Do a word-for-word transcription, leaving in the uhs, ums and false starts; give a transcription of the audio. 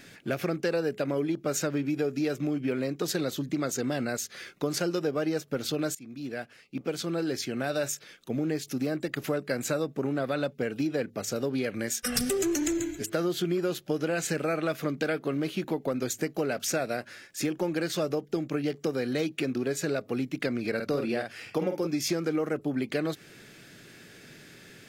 La frontera de Tamaulipas ha vivido días muy violentos en las últimas semanas, con saldo de varias personas sin vida y personas lesionadas, como un estudiante que fue alcanzado por una bala perdida el pasado viernes. Estados Unidos podrá cerrar la frontera con México cuando esté colapsada si el Congreso adopta un proyecto de ley que endurece la política migratoria como condición de los republicanos